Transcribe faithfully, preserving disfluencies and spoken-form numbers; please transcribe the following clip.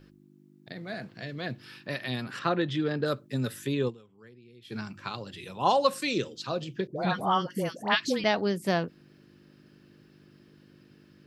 Amen. Amen. And how did you end up in the field of radiation oncology? Of all the fields, how did you pick that? Of all the fields. Actually, that was a